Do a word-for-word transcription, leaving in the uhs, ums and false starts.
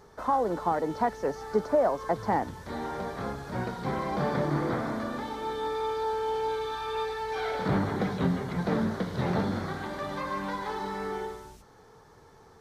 calling card in Texas. Details at ten.